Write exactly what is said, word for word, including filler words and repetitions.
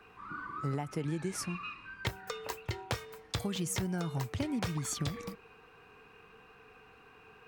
L'atelier des sons. Projet sonore en pleine ébullition.